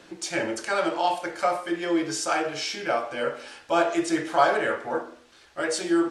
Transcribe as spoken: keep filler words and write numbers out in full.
Tim. It's kind of an off-the-cuff video we decided to shoot out there, but it's a private airport. All right, so you're